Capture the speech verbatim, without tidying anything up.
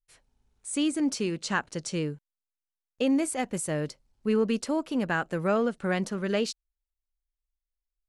Season two, Chapter two. In this episode, we will be talking about the role of parental relationships